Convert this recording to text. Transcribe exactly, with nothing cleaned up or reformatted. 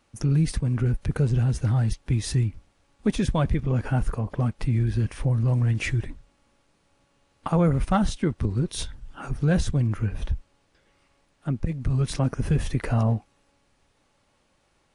the least wind drift because it has the highest B C, which is why people like Hathcock like to use it for long range shooting. However, faster bullets have less wind drift, and big bullets like the fifty cal